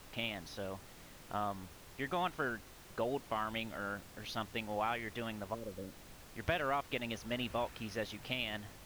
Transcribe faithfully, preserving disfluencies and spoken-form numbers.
can. So um, if you're going for gold farming or, or something while you're doing the vault event, you're better off getting as many vault keys as you can